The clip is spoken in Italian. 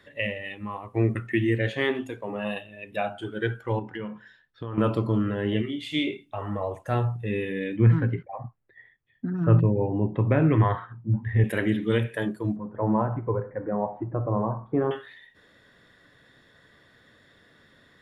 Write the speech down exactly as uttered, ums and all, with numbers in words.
ehm, ma comunque più di recente come viaggio vero e proprio sono andato con gli amici a Malta, ehm, due Mh. stati fa. È stato Mh. molto bello, ma tra virgolette anche un po' traumatico perché abbiamo affittato la macchina